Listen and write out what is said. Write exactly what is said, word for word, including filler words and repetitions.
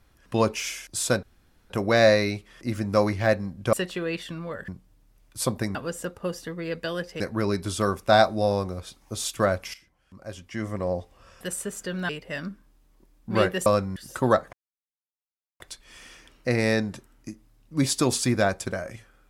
Butch sent away, even though he hadn't done situation work. Something that was supposed to rehabilitate. That really deserved that long a, a stretch as a juvenile. The system that made him. Made right. This Un- correct. And we still see that today.